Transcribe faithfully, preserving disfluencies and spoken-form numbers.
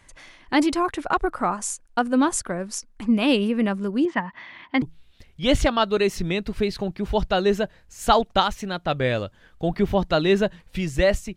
And he talked of Uppercross, of the Musgroves, nay, even of Louisa, and... E esse amadurecimento fez com que o Fortaleza saltasse na tabela, com que o Fortaleza fizesse